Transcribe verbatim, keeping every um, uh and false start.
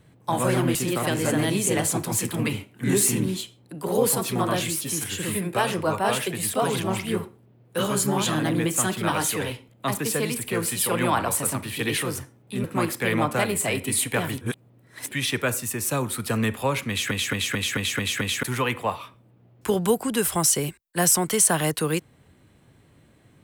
En voyant m'essayer de faire des analyses et la sentence est tombée. Leucémie. Gros sentiment d'injustice. Je fume pas, je bois pas, je fais du sport et je mange bio. Heureusement, j'ai un ami médecin qui m'a rassuré. Un spécialiste qui est aussi sur Lyon, alors ça simplifiait les choses. Uniquement expérimental et ça a été super vite. Puis je sais pas si c'est ça ou le soutien de mes proches, mais je suis, je suis, je suis, je suis, je suis, je suis, je suis toujours y croire. Pour beaucoup de Français, la santé s'arrête au rythme